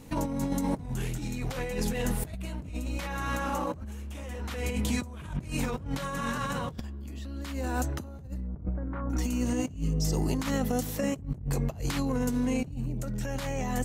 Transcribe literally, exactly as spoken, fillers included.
He always been freaking me out. Can't make you happier now. Usually I put them on T V, so we never think about you and me. But today I